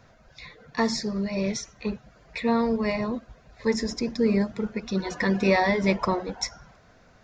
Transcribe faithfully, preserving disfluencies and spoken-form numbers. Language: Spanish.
A su vez, en Cromwell fue sustituido por pequeñas cantidades de Comet.